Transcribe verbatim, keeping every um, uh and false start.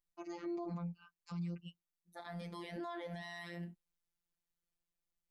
하루에 한 번만 가면 여기. 아니, 너 옛날에는